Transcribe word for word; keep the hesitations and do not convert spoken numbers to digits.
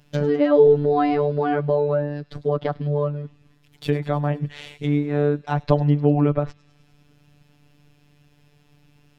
Je dirais au moins, au moins un bon euh, trois quatre mois. Là. Ok, quand même. Et euh, à ton niveau, là, parce